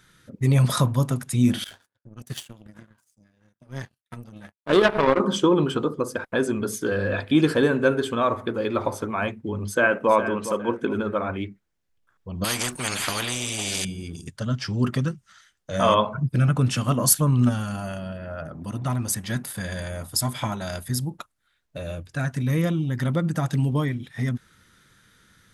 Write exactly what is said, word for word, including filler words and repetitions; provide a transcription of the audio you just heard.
الدنيا مخبطة كتير، مرات الشغل دي بس آه، تمام الحمد لله. هي حوارات الشغل مش هتخلص يا حازم، بس آه، احكي لي، خلينا ندردش ونعرف كده ايه اللي حاصل معاك، ونساعد بعض نساعد بعض ونسبورت اللي نقدر عليه. والله جيت من حوالي ثلاث شهور كده. آه، اه. عارف ان انا كنت شغال اصلا، آه، برد على مسجات في في صفحة على فيسبوك، آه، بتاعت اللي هي الجرابات بتاعت الموبايل، هي